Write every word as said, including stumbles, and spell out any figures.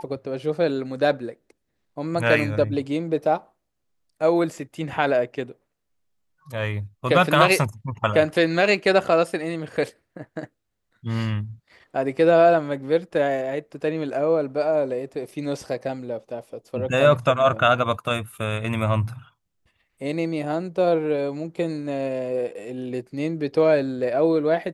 فكنت بشوف المدبلج. هما كانوا ايوه ايوه مدبلجين بتاع اول ستين حلقة كده. ايوه، خد كان بالك في كان احسن دماغي ستين كان حلقة. في دماغي كده خلاص الانمي خلص. امم. بعد كده بقى لما كبرت عدته تاني من الاول، بقى لقيت في نسخة كاملة بتاع، انت فاتفرجت ايه عليه تاني اكتر من ارك الاول. عجبك طيب في انمي هانتر؟ انمي هانتر، ممكن آه، الاتنين بتوع ال- اول واحد